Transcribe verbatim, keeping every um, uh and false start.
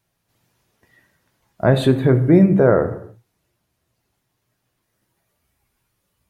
I should have been there.